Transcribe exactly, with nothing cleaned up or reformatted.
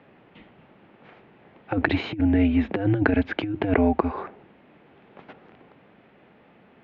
Агрессивная езда на городских дорогах.